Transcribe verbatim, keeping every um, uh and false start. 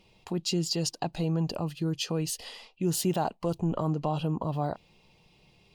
which is just a payment of your choice. You'll see that button on the bottom of our